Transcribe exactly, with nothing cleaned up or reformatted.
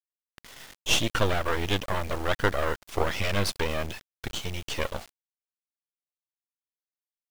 She collaborated on the record art for Hanna's band Bikini Kill.